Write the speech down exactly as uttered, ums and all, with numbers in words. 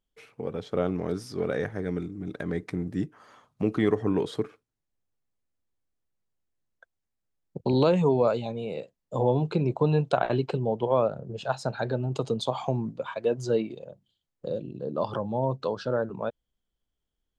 ولا شارع المعز ولا اي حاجه من, من الاماكن دي. ممكن يروحوا الاقصر. والله هو يعني هو ممكن يكون انت عليك الموضوع مش احسن حاجة ان انت تنصحهم بحاجات زي ال- الاهرامات او شارع المعز.